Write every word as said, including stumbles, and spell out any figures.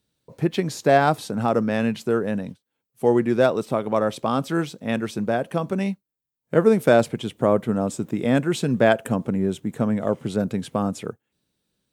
pitching staffs and how to manage their innings. Before we do that, let's talk about our sponsors, Anderson Bat Company. Everything Fast Pitch is proud to announce that the Anderson Bat Company is becoming our presenting sponsor.